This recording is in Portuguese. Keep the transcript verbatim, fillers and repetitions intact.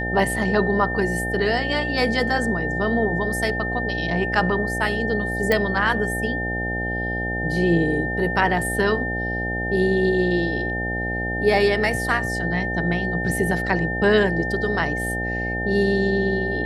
vai sair alguma coisa estranha e é Dia das Mães, vamos, vamos sair para comer. Aí acabamos saindo, não fizemos nada assim de preparação e, e aí é mais fácil, né? Também não precisa ficar limpando e tudo mais. E